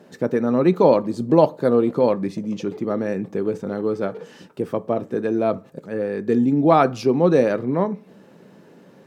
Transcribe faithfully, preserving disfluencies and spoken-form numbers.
scatenano ricordi, sbloccano ricordi, si dice ultimamente, questa è una cosa che fa parte della, eh, del linguaggio moderno.